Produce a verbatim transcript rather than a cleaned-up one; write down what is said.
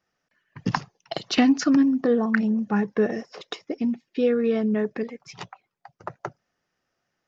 A gentleman belonging by birth to the inferior nobility.